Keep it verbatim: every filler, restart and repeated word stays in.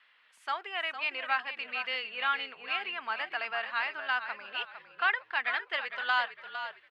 Saudi அரேபிய நிர்வாகத்தின் மீது ஈரானின் உயரிய மத தலைவர் ஹயதுல்லா கமேனி கடும் கண்டனம் தெரிவித்துள்ளார்.